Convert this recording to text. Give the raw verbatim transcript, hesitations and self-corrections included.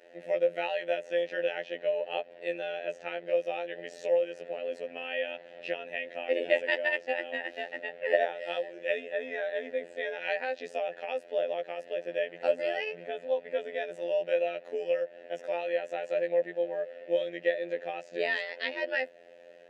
for the value of that signature to actually go up in the, as time goes on. You're going to be sorely disappointed, at least with my uh, John Hancock as it goes. You know? Yeah, um, any, any, uh, anything stand out? I actually saw a cosplay, a lot of cosplay today because, oh, really? uh, because, well, because again, it's a little bit uh, cooler, it's cloudy outside, so I think more people were willing to get into costumes. Yeah, I had my